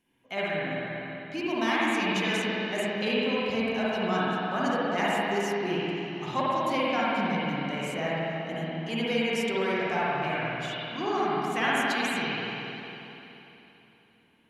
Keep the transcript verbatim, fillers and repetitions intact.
Everyone. People Magazine chose it as an April Pick of the Month, one of the best this week. A hopeful take on commitment, they said, and an innovative story about marriage. Ooh, sounds juicy.